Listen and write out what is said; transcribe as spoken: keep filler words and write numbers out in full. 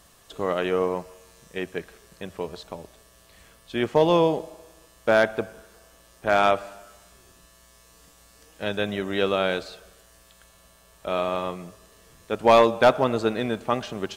underscore I O A P I C info is called. So you follow back the path, and then you realize um, that while that one is an init function which